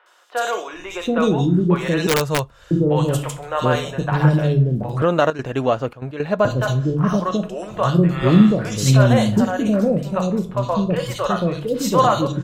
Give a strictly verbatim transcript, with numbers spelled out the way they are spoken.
숫자를 올리겠다고 뭐 예를 들어서 뭐 저쪽 동남아에 있는 나라들 뭐 그런 나라들 데리고 와서 경기를 해봤자 아무런 도움도 안 되고요. 그 시간에 차라리 팅가 붙어서 깨지더라도 지더라도